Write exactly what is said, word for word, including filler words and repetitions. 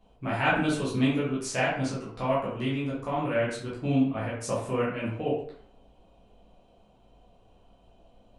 My happiness was mingled with sadness at the thought of leaving the comrades with whom I had suffered and hoped.